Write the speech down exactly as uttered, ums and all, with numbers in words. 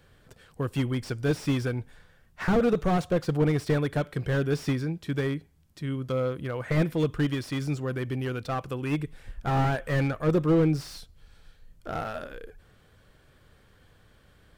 or a few weeks of this season. How do the prospects of winning a Stanley Cup compare this season to they to the you know handful of previous seasons where they've been near the top of the league? Uh, and are the Bruins uh,